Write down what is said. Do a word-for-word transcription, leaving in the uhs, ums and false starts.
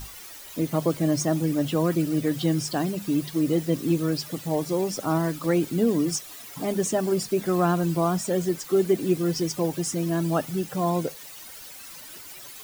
Republican Assembly Majority Leader Jim Steineke tweeted that Evers' proposals are great news, and Assembly Speaker Robin Vos says it's good that Evers is focusing on what he called